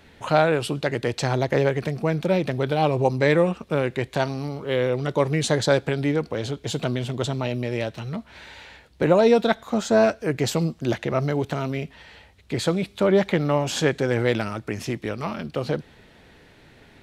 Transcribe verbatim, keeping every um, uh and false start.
Resulta que te echas a la calle a ver qué te encuentras y te encuentras a los bomberos eh, que están, eh, una cornisa que se ha desprendido, pues eso, eso también son cosas más inmediatas, ¿no? Pero hay otras cosas eh, que son las que más me gustan a mí, que son historias que no se te desvelan al principio, ¿no? Entonces,